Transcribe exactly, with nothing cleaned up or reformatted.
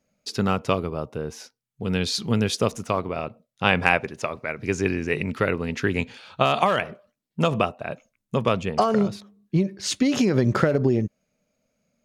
to not talk about this. When there's when there's stuff to talk about, I am happy to talk about it because it is incredibly intriguing. Uh, all right, enough about that. Enough about James um, Krause. You, speaking of incredibly,